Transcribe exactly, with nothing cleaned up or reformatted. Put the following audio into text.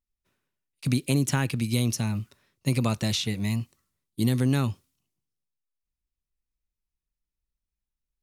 It could be any time, it could be game time. Think about that shit, man. You never know.